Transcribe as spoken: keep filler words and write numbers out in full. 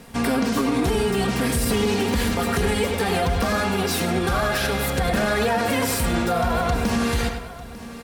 Как бы мы не просили, покрытая памятью наша вторая весна.